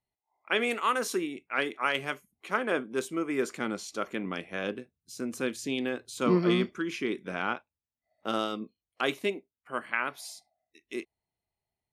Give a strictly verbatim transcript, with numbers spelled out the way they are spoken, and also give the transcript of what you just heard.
I mean, honestly, I, I have kind of, this movie has kind of stuck in my head since I've seen it, so mm-hmm. I appreciate that. Um, I think perhaps it,